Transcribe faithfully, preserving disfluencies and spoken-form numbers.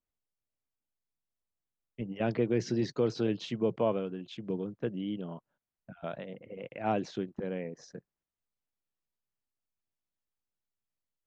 Quindi anche questo discorso del cibo povero, del cibo contadino, eh, è- è- ha il suo interesse.